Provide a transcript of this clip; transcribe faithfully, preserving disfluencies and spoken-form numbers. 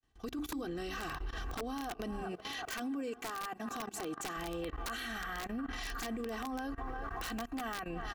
โอ้ยทุกส่วนเลยค่ะเพราะว่ามันทั้งบริการทั้งความใส่ใจอาหารการดูแลห้องแล้วพนักงาน